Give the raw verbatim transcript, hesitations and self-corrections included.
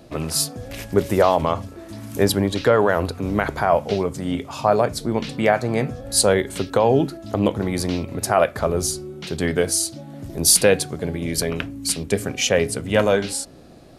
With the armor is we need to go around and map out all of the highlights we want to be adding in. So for gold, I'm not going to be using metallic colors to do this. Instead, we're going to be using some different shades of yellows.